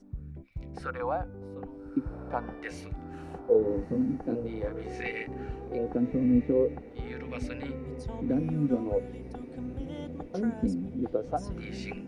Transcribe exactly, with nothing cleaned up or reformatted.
それはその一環です。その一環で予備性印鑑証明書をゆるばすに男女の三品、言うたら三品